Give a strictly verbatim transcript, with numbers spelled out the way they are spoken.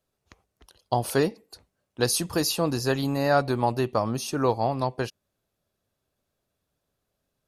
En fait, la suppression des alinéas demandée par Monsieur Laurent n'empêche